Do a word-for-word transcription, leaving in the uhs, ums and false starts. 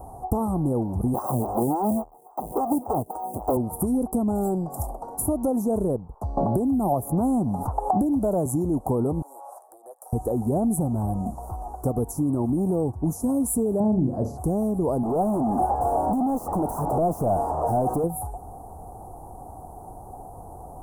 طعمة وريحة ولون وبدك توفير كمان. تفضل جرب بن عثمان، بن برازيلي وكولومبي بنكهة أيام زمان. كابتشينو وميلو وشاي سيلاني أشكال وألوان. دمشق مدحت باشا، هاتف